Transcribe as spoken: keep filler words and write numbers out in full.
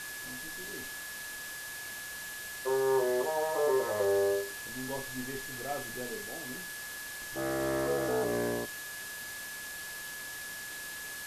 Eu não gosto de ver se o brado dela é bom, né?